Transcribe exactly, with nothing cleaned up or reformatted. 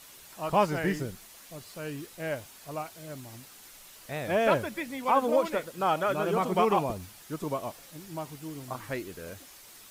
I'd Cars say, is decent. I'd say Air. I like Air, man. Air. Air. That's the Disney one. I haven't watched that. No, no, no. no you're, talking about one. you're talking about Up. And Michael Jordan one. I hated Air.